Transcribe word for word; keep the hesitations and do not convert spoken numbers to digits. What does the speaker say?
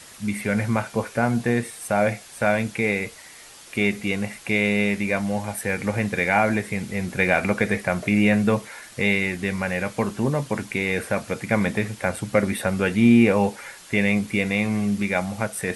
visiones más constantes, sabes, saben que, que tienes que, digamos, hacer los entregables y en- entregar lo que te están pidiendo eh, de manera oportuna porque, o sea, prácticamente se están supervisando allí o tienen, tienen, digamos, acceso